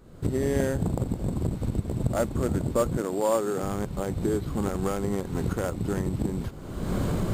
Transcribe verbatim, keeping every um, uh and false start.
Here, I put a bucket of water on it like this when I'm running it and the crap drains into it.